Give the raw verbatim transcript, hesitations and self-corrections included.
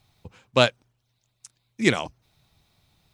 But, you know,